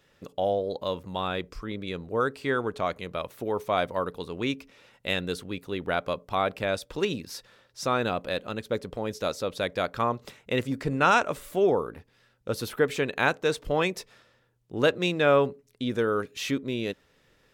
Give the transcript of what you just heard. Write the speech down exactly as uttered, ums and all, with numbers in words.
all of my premium work here. We're talking about four or five articles a week and this weekly wrap-up podcast. Please sign up at unexpected points dot substack dot com. And if you cannot afford a subscription at this point, let me know. Either shoot me